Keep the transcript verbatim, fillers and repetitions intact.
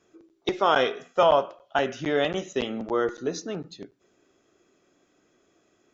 if I thought I'd hear anything worth listening to.